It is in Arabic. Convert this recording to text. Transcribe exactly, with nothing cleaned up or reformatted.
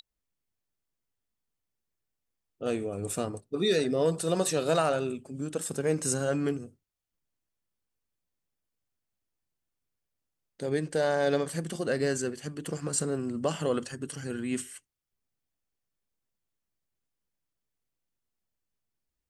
ايوه ايوه فاهمك، طبيعي، ما هو انت لما شغال على الكمبيوتر فطبيعي انت زهقان منه. طب انت لما بتحب تاخد اجازة بتحب تروح مثلا البحر ولا بتحب تروح الريف؟